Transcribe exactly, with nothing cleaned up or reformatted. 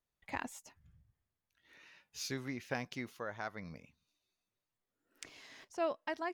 podcast. Suvi, thank you for having me. So I'd like